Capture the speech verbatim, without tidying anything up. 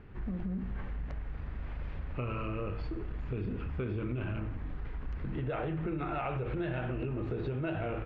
سجلناها في الإذاعة، يمكن عرفناها من غير ما سجلناها.